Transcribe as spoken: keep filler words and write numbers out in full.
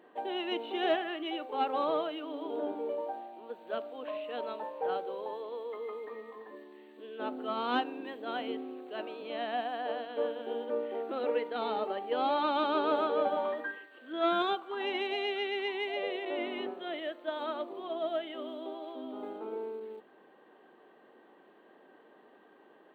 вечерней порою в запущенном саду на каменной скамье рыдала я, забытая тобою.